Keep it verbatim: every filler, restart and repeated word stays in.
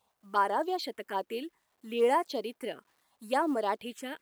बाराव्या शतकातील लीळाचरित्र या मराठीच्या